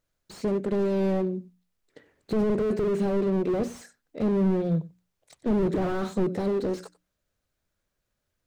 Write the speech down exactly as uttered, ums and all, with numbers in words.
Siempre, yo siempre he utilizado el inglés en, en mi trabajo y tal, entonces